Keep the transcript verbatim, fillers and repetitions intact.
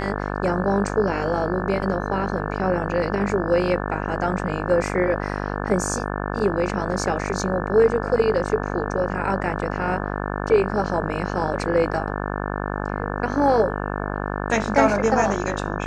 阳光出来了，路边的花很漂亮之类，但是我也把它当成一个是很习以为常的小事情，我不会去刻意的去捕捉它啊，感觉它这一刻好美好之类的。然后但是到了另外的一个城市